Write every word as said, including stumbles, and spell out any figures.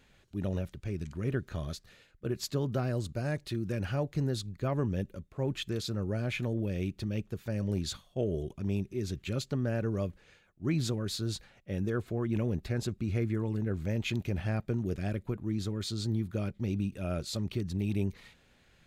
We don't have to pay the greater cost, but it still dials back to then how can this government approach this in a rational way to make the families whole? I mean, is it just a matter of resources and therefore, you know, intensive behavioral intervention can happen with adequate resources and you've got maybe uh, some kids needing